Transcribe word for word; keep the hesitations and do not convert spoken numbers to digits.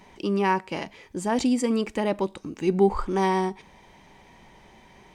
i nějaké zařízení, které potom vybuchne.